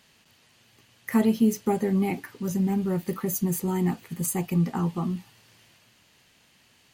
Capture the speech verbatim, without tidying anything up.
Cudahy's brother Nick was a member of the Christmas line-up for the second album.